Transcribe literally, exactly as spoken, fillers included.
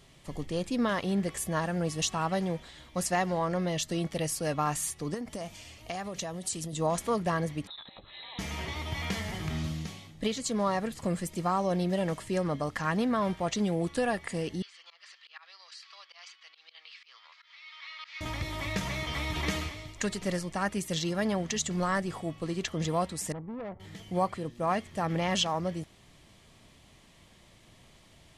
fakultetima, indeks naravno izveštavanju o svemu onome što interesuje vas studente. Evo o čemu će između ostalog danas biti. Pričat ćemo o Evropskom festivalu animiranog filma Balkanima. On počinje u utorak i za njega se prijavilo sto deset animiranih filmova. Čućete rezultate istraživanja o učešću mladih u političkom životu Srbije u okviru projekta Mreža omladine